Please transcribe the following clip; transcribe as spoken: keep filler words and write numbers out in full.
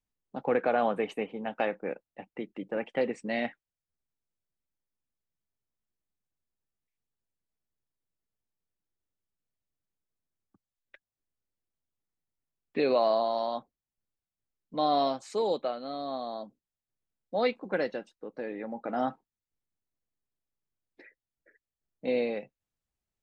まあ、これからもぜひぜひ仲良くやっていっていただきたいですね。では、まあ、そうだな。もう一個くらいじゃあちょっとお便り読もうかな。えー